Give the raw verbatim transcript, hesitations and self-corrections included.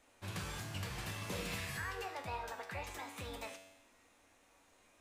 I'm in the middle of a Christmas scene.